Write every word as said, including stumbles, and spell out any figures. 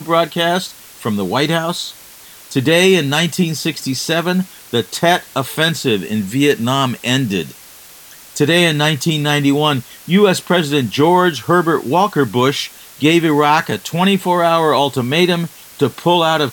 broadcast from the White House. Today in nineteen sixty-seven, the Tet Offensive in Vietnam ended. Today in nineteen ninety-one, U S President George Herbert Walker Bush gave Iraq a twenty-four hour ultimatum to pull out of